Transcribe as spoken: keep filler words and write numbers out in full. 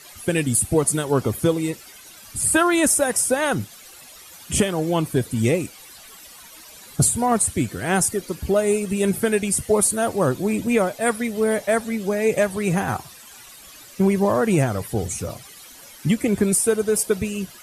Xfinity Sports Network affiliate, Sirius X M, channel one fifty-eight. A smart speaker. Ask it to play the Xfinity Sports Network. We we are everywhere, every way, every how. And we've already had a full show. You can consider this to be